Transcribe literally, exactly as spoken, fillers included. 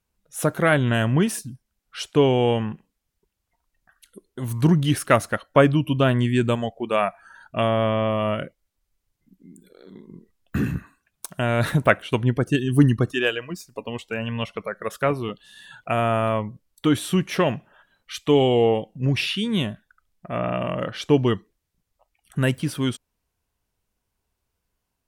сакральная мысль, что в других сказках «пойду туда неведомо куда», э, э, так, чтобы не потер... вы не потеряли мысль, потому что я немножко так рассказываю. Э, то есть суть в чем? Что мужчине, э, чтобы найти свою